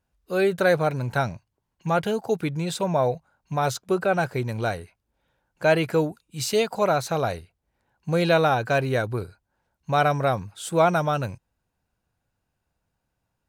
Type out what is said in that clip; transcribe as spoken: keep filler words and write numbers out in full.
ओइ द्राइभार नोंथां, माथो कभिडनि समाव मास्कबो गानाखै नोंलाय? गारिखौ इसे खरा सालाय, मैलाला गारियाबो, मारामराम सुवा नामा नों?